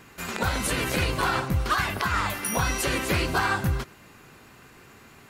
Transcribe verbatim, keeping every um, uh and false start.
One, two, three, four, high five. One, two, three, four.